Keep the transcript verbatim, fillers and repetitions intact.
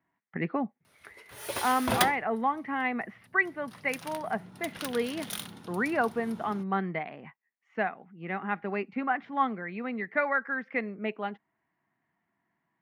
Pretty cool. Um, all right, a longtime Springfield staple officially reopens on Monday. So you don't have to wait too much longer. You and your coworkers can make lunch